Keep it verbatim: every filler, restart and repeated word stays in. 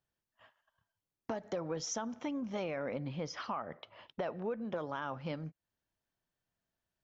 But there was something there in his heart that wouldn't allow him